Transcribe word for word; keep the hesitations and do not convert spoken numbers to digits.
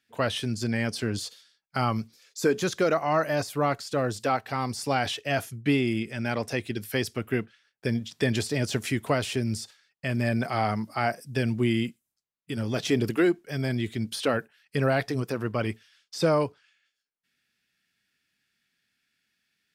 questions and answers. Um, so just go to rsrockstars.com slash FB, and that'll take you to the Facebook group. Then, then just answer a few questions, and then, um, I, then we, you know, let you into the group, and then you can start interacting with everybody. So